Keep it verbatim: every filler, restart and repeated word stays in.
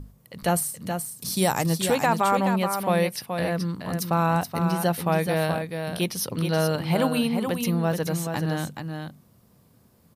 dass, dass hier eine hier Triggerwarnung Trigger jetzt folgt. Jetzt folgt ähm, und, zwar und zwar in dieser Folge, in dieser Folge geht es um, geht es um Halloween, Halloween, beziehungsweise das ist eine, eine